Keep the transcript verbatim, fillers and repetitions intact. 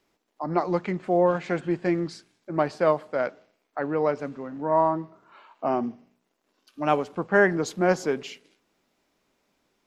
I'm not looking for, shows me things in myself that I realize I'm doing wrong. Um, when I was preparing this message,